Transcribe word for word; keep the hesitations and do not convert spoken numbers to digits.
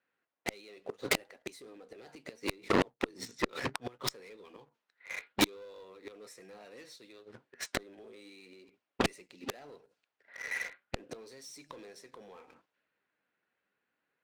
ahí el curso de la capísima matemáticas, y yo dije, no, pues yo, como una cosa de ego, ¿no? Yo, yo no sé nada de eso, yo estoy muy desequilibrado. Entonces sí comencé como a,